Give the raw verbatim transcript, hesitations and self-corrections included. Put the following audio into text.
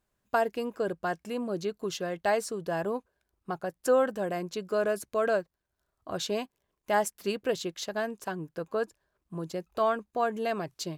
Parking करपांतली म्हजी कुशळटाय सुदारूंक म्हाका चड धड्यांची गरज पडत अशें त्या स्त्री प्रशिक्षकान सांगतकच म्हजें तोंड पडलें मातशें.